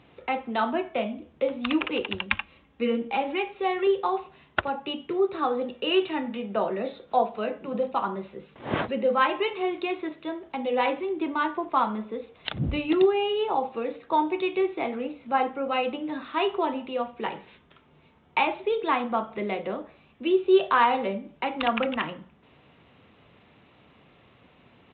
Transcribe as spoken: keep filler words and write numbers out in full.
at number ten is U A E with an average salary of forty-two thousand eight hundred dollars offered to the pharmacists. With a vibrant healthcare system and a rising demand for pharmacists, the U A E offers competitive salaries while providing a high quality of life. As we climb up the ladder, we see Ireland at number nine.